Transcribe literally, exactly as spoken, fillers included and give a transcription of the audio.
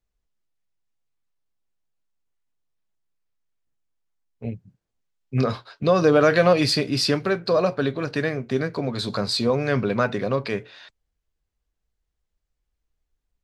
Mm. No, no, de verdad que no. Y, si- y siempre todas las películas tienen, tienen como que su canción emblemática, ¿no? Que